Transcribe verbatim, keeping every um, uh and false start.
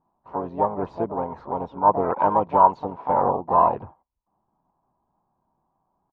for his younger siblings when his mother, Emma Johnson Farrell, died.